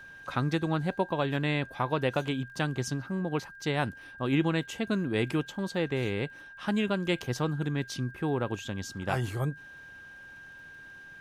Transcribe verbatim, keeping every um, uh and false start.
강제동원 해법과 관련해 과거 내각의 입장 계승 항목을 삭제한 일본의 최근 외교 청사에 대해 한일 관계 개선 흐름의 징표라고 주장했습니다. 아, 이건